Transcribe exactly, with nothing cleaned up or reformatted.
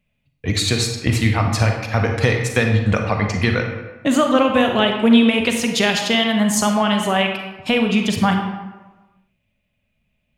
It's just, if you happen to have it picked, then you end up having to give it. It's a little bit like when you make a suggestion and then someone is like, hey, would you just mind